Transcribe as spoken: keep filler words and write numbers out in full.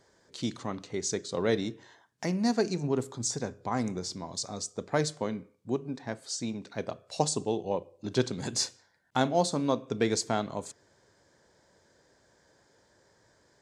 Keychron K six already, I never even would have considered buying this mouse, as the price point wouldn't have seemed either possible or legitimate. I'm also not the biggest fan of